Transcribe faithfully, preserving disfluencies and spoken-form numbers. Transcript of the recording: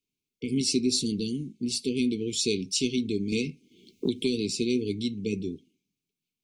Parmi ses descendants, l'historien de Bruxelles Thierry Domais, auteur des célèbres guides Badeaux.